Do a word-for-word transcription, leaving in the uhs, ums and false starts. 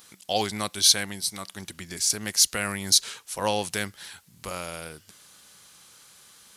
always not the same. It's not going to be the same experience for all of them, but